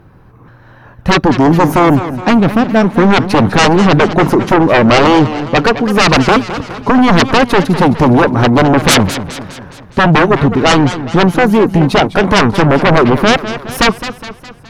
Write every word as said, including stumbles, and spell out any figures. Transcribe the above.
Theo Thủ tướng Johnson, Anh và Pháp đang phối hợp triển khai những hoạt động quân sự chung ở Mali và các quốc gia Baltic, cũng như hợp tác trong chương trình thử nghiệm hạt nhân mô phỏng. Tuyên bố của Thủ tướng Anh nhằm xoa dịu tình trạng căng thẳng trong mối quan hệ với Pháp sau